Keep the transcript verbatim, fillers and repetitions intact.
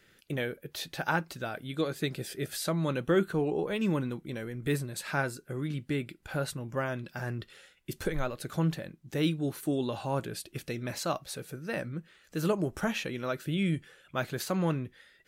you know, to, to add to that, you got to think if, if someone, a broker or anyone in the, you know, in business has a really big personal brand and is putting out lots of content, they will fall the hardest if they mess up. So for them, there's a lot more pressure, you know, like for you, Michael, if someone